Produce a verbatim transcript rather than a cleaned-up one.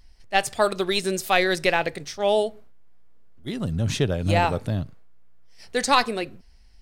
That's part of the reasons fires get out of control. Really? No shit. I didn't yeah. know about that. They're talking like